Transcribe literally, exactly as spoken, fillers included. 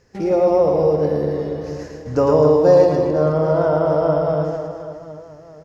fiore dove nasce